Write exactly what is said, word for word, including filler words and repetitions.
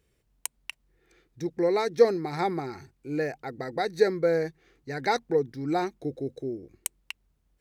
Dukplɔla John Mahama le agbagba dzem be yeagakplɔ du la kokoko.